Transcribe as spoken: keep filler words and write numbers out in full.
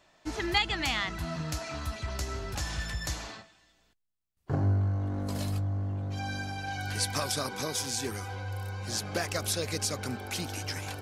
To Mega Man. This pulsar pulses zero. His backup circuits are completely drained.